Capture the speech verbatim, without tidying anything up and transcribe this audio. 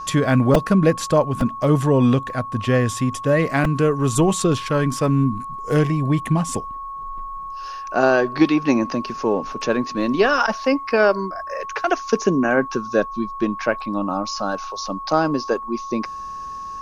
To and welcome. Let's start with an overall look at the J S E today and uh, resources showing some early weak muscle. Uh, good evening, and thank you for, for chatting to me. And yeah, I think um, it kind of fits a narrative that we've been tracking on our side for some time, is that we think